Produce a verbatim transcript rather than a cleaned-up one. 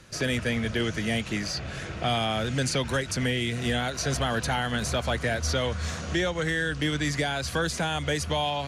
It's anything to do with the Yankees. Uh, it's been so great to me, you know, since my retirement and stuff like that. So be over here, be with these guys. First time baseball